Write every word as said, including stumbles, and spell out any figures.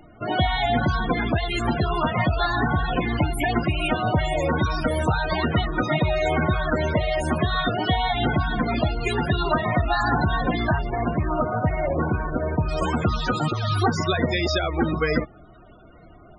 It's like deja vu, baby.